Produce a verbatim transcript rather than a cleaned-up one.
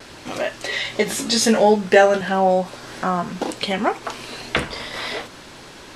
of it. It's just an old Bell and Howell um, camera.